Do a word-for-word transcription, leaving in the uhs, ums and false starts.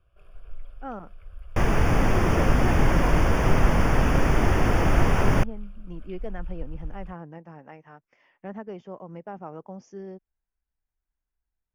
嗯。今天你有一个男朋友，你很爱他，很爱他，很爱他，然后他跟你说，哦，没办法，我的公司